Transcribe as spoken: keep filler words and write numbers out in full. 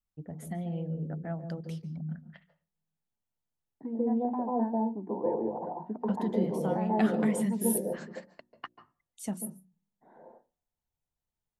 一个三也有一个，不然我都听了。应该是二三四都有啊。哦，对对 ，sorry， 二三四，笑死。